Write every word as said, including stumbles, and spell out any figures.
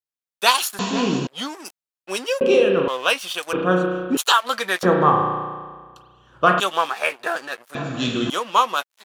That's the thing. You, when you get in a relationship with a person, you stop looking at your mom like your mama ain't done nothing for you. Your mama